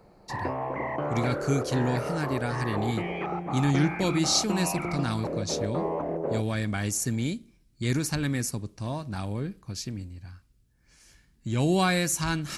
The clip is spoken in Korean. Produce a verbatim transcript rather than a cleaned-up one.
우리가 그 길로 행하리라 하려니 이는 율법이 시온에서부터 나올 것이요 여호와의 말씀이 예루살렘에서부터 나올 것임이니라. 여호와의 산